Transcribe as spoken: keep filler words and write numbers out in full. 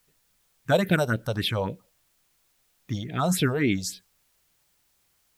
誰からだったでしょう？ The answer is